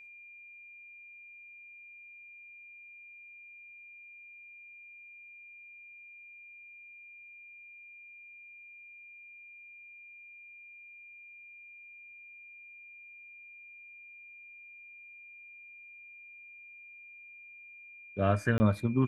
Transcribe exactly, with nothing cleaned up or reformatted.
Galatasaray'ın maçını dur.